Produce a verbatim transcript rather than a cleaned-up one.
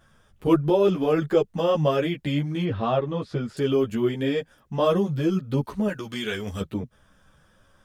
Football world કપમાં મારી ટીમની હારનો સિલસિલો જોઈને મારું દિલ દુઃખમાં ડૂબી રહ્યું હતું.